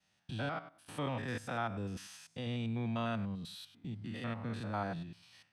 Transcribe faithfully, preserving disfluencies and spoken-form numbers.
já foram testadas em humanos e em humanidade.